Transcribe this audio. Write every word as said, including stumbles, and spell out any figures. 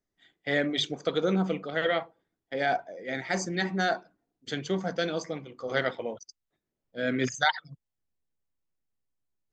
هي مش مفتقدينها في القاهرة. هي يعني حاسس إن إحنا مش هنشوفها تاني أصلا في القاهرة خلاص. آه، مش زحمة.